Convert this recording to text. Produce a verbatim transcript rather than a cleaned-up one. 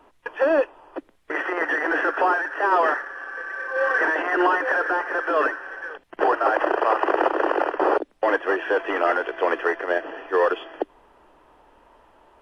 That's it. Received. You're going to supply the tower. Going to hand line to the back of the building. four nine, twenty-three fifteen hundred to twenty-three, command. Your orders.